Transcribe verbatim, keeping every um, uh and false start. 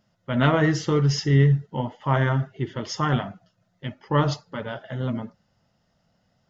Whenever he saw the sea or fire he fell silent, impressed by the element.